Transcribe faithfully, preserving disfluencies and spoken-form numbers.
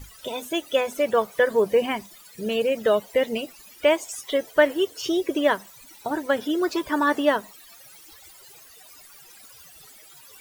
कैसे कैसे डॉक्टर होते हैं। मेरे डॉक्टर ने टेस्ट स्ट्रिप पर ही छींक दिया और वही मुझे थमा दिया।